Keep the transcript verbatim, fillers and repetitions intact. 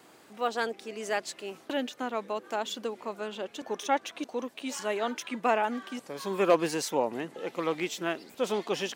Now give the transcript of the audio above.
Bożanki, lizaczki. Ręczna robota, szydełkowe rzeczy. Kurczaczki, kurki, zajączki, baranki. To są wyroby ze słomy ekologiczne. To są koszyczki